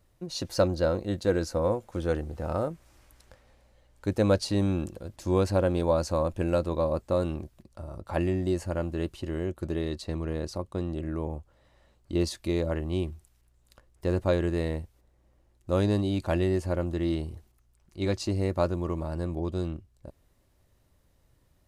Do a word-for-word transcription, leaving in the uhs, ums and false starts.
십삼 장 일 절에서 구 절입니다. 그때 마침 두어 사람이 와서 빌라도가 어떤 갈릴리 사람들의 피를 그들의 제물에 섞은 일로 예수께 아뢰니 대답하여 이르되 너희는 이 갈릴리 사람들이 이같이 해 받음으로 많은 모든